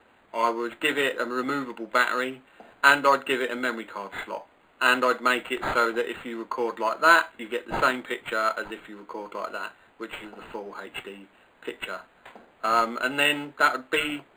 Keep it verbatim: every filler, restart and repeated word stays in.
I would give it a removable battery, and I'd give it a memory card slot. And I'd make it so that if you record like that, you get the same picture as if you record like that, which is the full H D picture. Um, and then that would be